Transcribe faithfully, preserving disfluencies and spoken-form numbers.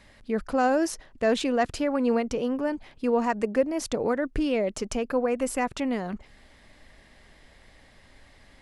Your clothes, those you left here when you went to England, you will have the goodness to order Pierre to take away this afternoon.